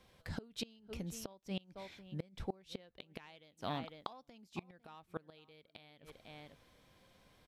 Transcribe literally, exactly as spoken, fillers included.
coaching, coaching consulting, consulting, mentorship, and guidance on all things junior golf related and, and